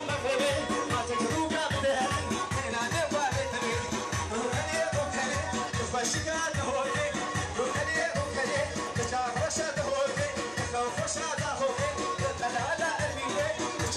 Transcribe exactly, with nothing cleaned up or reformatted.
Shut